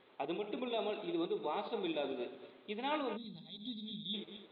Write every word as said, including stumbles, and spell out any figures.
அது மட்டும் இல்லாமல் இது வந்து வாசம் இல்லாதது. இதனால் வந்து இந்த ஹைட்ரஜனில்